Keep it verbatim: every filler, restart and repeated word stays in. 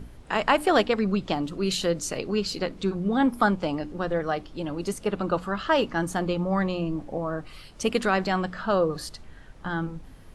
I, I feel like every weekend we should say, we should do one fun thing, whether like, you know, we just get up and go for a hike on Sunday morning or take a drive down the coast. Um,